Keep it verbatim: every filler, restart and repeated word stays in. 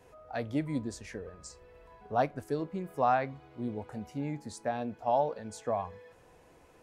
I give you this assurance. Like the Philippine flag, we will continue to stand tall and strong.